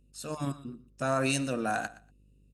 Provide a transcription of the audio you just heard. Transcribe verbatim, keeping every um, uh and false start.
Son, estaba viendo la,